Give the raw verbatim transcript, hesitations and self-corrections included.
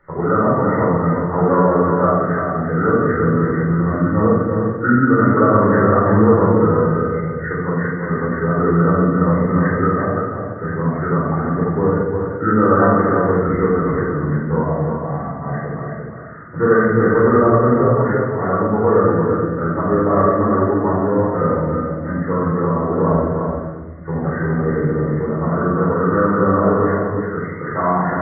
Apoyamos por eso, nos hablamos de la tarea anterior, que es lo que hemos principio de entrada que era haciendo cierto tiempo de cantidad de verano de la universidad, que es conocida como el jueves, y una de las que la profesión de lo que se limitó a este país. Entonces, después de la defensa, pues, para un poco el cambio de paradigma de algún cuando entró en la agua, como ha sido de la mayoría de la